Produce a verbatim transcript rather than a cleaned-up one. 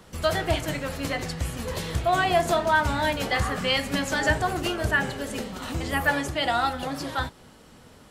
Toda abertura que eu fiz era tipo assim, oi, eu sou a Lualane, dessa vez meus fãs já estão vindo, sabe? Tipo assim, eles já estavam esperando, um monte de fã.